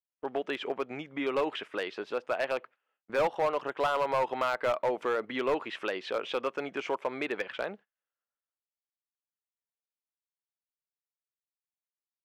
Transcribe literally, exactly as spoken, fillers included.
verbod is op het niet-biologische vlees. Dus dat we eigenlijk wel gewoon nog reclame mogen maken over biologisch vlees. Zodat er niet een soort van middenweg zijn.